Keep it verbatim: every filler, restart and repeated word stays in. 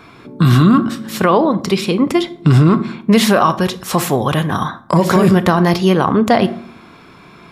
Mhm. Frau und drei Kinder. Mhm. Wir fangen aber von vorne an. Okay. Bevor wir dann hier landen,